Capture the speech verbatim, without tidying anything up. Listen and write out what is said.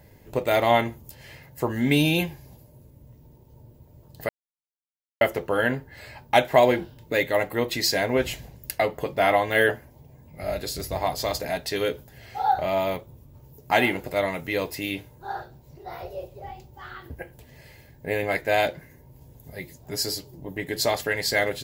put that on. For me, if I have to burn, I'd probably, like on a grilled cheese sandwich, I would put that on there, uh, just as the hot sauce to add to it. Uh, I'd even put that on a B L T. Anything like that. Like, this is would be a good sauce for any sandwich.